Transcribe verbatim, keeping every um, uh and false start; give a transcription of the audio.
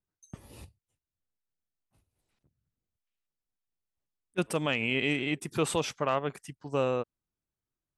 Eu também, e, e- e, tipo, eu só esperava que tipo da,